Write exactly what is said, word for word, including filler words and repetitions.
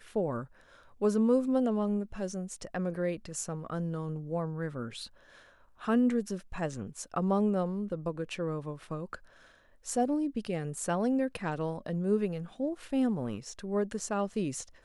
four was a movement among the peasants to emigrate to some unknown warm rivers. Hundreds of peasants, among them the Bogucharovo folk, suddenly began selling their cattle and moving in whole families toward the southeast,